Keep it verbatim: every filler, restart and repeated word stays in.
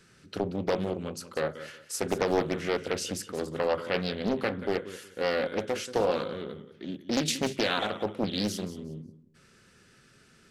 трубу до Мурманска с годовой бюджет российского здравоохранения. Ну, как бы, э, это что? Личный пиар, популизм?